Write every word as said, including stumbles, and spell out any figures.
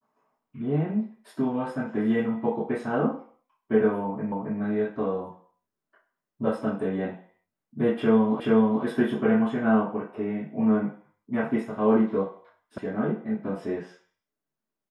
Bien, estuvo bastante bien, un poco pesado, pero en, en medio de todo, bastante bien. De hecho, yo estoy súper emocionado porque uno de mi artista favorito salió hoy, entonces